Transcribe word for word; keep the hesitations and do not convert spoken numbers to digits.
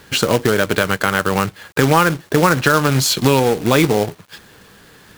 the opioid epidemic on everyone. They wanted they wanted Germany's little label